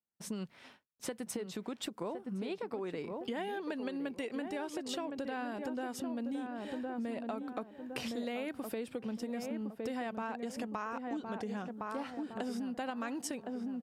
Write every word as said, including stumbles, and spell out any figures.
sådan, sæt det til too good to go. Mega god idé. Ja, ja, men, men, men, det, men det er også lidt sjovt, det der, den der sådan mani med at, at klage på Facebook. Man tænker sådan, det har jeg bare, jeg skal bare ud med det her. Altså sådan, der er der mange ting,